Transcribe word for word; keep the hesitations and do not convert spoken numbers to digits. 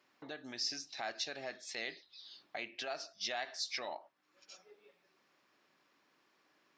That Missus Thatcher had said, "I trust Jack Straw."